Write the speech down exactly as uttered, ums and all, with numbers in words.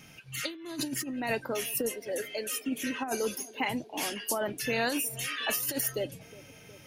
Emergency medical services in Sleepy Hollow depend on volunteers-assisted